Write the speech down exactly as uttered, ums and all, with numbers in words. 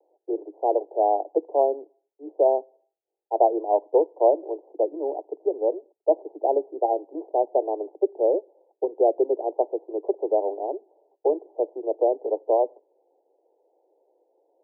eben die Zahlung per Bitcoin, Ether, aber eben auch Dogecoin und Shiba Inu akzeptieren würden. Das geschieht alles über einen Dienstleister namens BitPay und der bindet einfach verschiedene Kryptowährungen an und verschiedene Brands oder Stores